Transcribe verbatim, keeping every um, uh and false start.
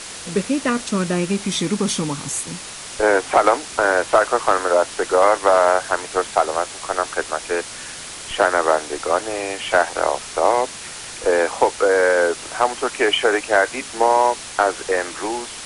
بخیر، در چهار دقیقه پیش رو با شما هستیم. سلام سرکار خانم رستگار و همینطور سلامت میکنم خدمت شنوندگان شهر آفتاب. خب همونطور که اشاره کردید ما از امروز